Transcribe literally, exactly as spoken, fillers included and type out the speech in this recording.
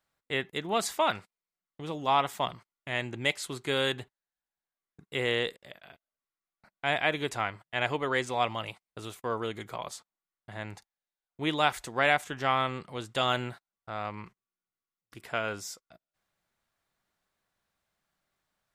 it, it was fun. It was a lot of fun. And the mix was good. It, I, I had a good time. And I hope it raised a lot of money, because it was for a really good cause. And we left right after John was done, um, because